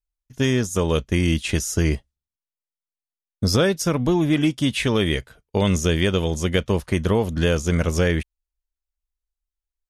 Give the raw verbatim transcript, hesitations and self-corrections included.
Ты золотые часы. Зайцер был великий человек. Он заведовал заготовкой дров для замерзающих.